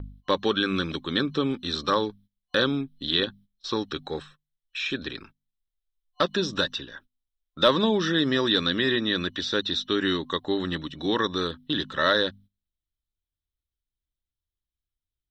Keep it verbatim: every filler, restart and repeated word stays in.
По подлинным документам издал М Е Салтыков-Щедрин. От издателя. Давно уже имел я намерение написать историю какого-нибудь города или края,